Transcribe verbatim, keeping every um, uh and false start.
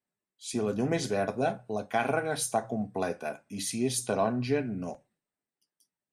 Si la llum és verda, la càrrega està completa, i si és taronja, no.